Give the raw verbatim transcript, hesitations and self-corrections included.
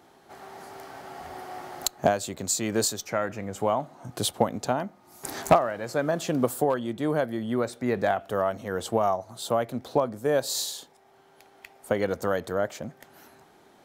As you can see, this is charging as well at this point in time. All right, as I mentioned before, you do have your U S B adapter on here as well. So I can plug this, if I get it the right direction,